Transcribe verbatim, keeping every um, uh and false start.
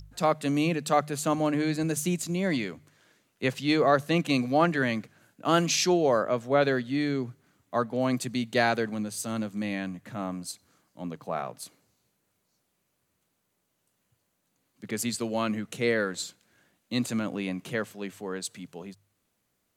talk to me, to talk to someone who's in the seats near you. If you are thinking, wondering, unsure of whether you are going to be gathered when the Son of Man comes on the clouds. Because he's the one who cares intimately and carefully for his people. He's